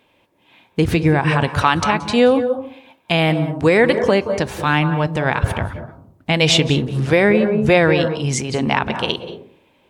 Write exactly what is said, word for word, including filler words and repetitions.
They figure out how to contact you and where to click to find what they're after. And it should be very, very easy to navigate.